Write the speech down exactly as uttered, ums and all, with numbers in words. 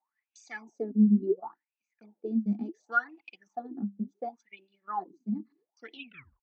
sensory neurons. It contains the axon, axon of the sensory neurons. Yeah? So in